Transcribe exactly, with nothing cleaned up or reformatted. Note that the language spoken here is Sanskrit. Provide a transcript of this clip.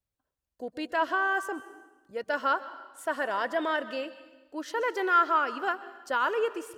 कुपितः आसम् यतः सः राजमार्गे कुशलजनाः इव चालयति स्म।